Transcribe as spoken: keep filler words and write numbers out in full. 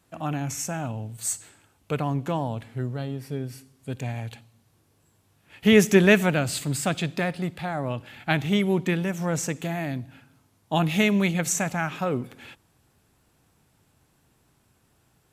on ourselves, but on God who raises the dead. He has delivered us from such a deadly peril, and he will deliver us again. On him we have set our hope.